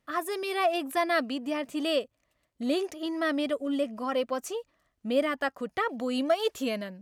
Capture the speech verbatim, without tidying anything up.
आज मेरा एकजना विद्यार्थीले लिङ्कडइनमा मेरो उल्लेख गरेपछि मेरा त खुट्टा भुइँमै थिएनन्।